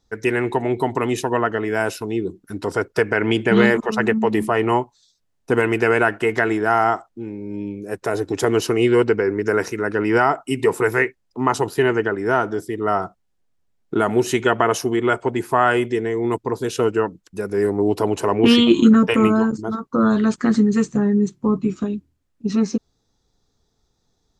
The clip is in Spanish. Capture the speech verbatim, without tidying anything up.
tienen como un compromiso con la calidad de sonido. Entonces te permite ver, mm. cosa que Spotify no, te permite ver a qué calidad mmm, estás escuchando el sonido, te permite elegir la calidad y te ofrece más opciones de calidad. Es decir, la, la música para subirla a Spotify tiene unos procesos, yo ya te digo, me gusta mucho la música. Sí, y no todas, no todas las canciones están en Spotify. Eso sí.